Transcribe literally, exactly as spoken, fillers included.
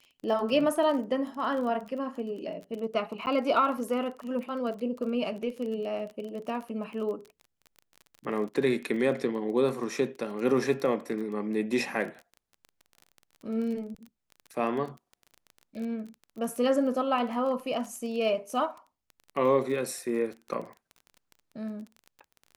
لو جه مثلًا ادّاني حُقَن وأركّبها في ال في البتاع، في الحالة دي أعرف إزاي أركّب له حُقَن وأدّي له كمية قد إيه في ال في البتاع في المحلول؟ ما أنا قُلت لِك الكمية بتبقى موجودة في الروشتة، من غير روشتة ما بت ما بندّيش حاجة. إمم. فاهمة؟ إمم، بس لازم نطلّع الهوا وفي أساسيات صح؟ آه، في أساسيات طبعًا. إمم.